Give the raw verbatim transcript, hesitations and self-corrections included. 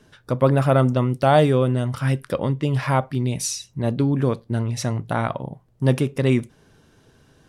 Kapag nakaramdam tayo ng kahit kaunting happiness na dulot ng isang tao, nagkikrave